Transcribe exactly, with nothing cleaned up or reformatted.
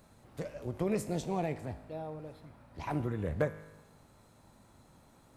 وتونس شنو رايك فيها؟ لا ولا شيء الحمد لله.